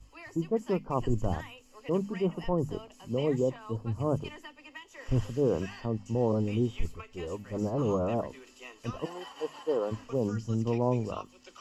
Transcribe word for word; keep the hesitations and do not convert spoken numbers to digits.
Please get your coffee back. Don't be disappointed, nor yet disheartened. Perseverance counts more in the newspaper field than anywhere else, and only perseverance wins in the long run.